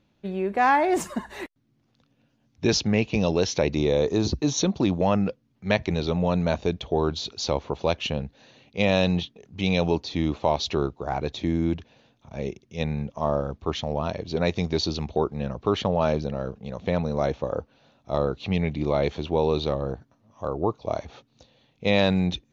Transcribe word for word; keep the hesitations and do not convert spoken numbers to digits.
you guys. This making a list idea is, is simply one mechanism, one method towards self-reflection and being able to foster gratitude uh, in our personal lives. And I think this is important in our personal lives, in our, you know, family life, our, our community life, as well as our, our work life. And